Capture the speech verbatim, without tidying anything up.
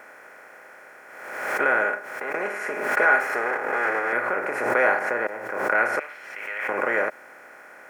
Claro, en ese caso, bueno, lo mejor que se puede hacer en estos casos, si querés un ruido